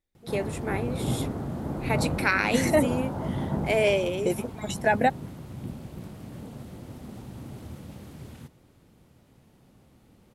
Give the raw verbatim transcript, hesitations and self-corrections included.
que é dos mais radicais e é, teve que mostrar bra...